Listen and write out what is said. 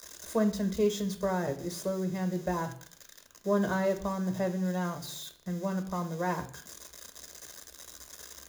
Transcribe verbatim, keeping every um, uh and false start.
When temptation's bribe is slowly handed back, one eye upon the heaven renounced, and one upon the rack.